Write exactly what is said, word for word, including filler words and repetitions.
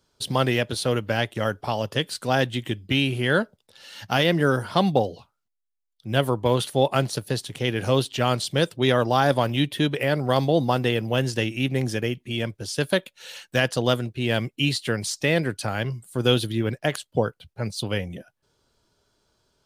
This Monday episode of Backyard Politics. Glad you could be here. I am your humble, never boastful, unsophisticated host, John Smith. We are live on YouTube and Rumble Monday and Wednesday evenings at eight p.m. Pacific. That's eleven p.m. Eastern Standard Time for those of you in Export, Pennsylvania.